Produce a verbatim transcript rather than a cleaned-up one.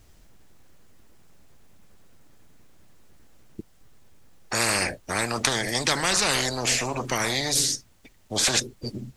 É, aí não tem, ainda mais aí no sul do país, vocês